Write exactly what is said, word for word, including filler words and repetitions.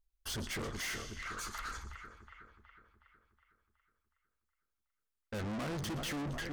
church. A multitude